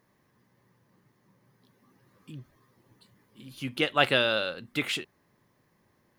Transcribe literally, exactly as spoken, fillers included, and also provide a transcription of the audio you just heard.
you get like a diction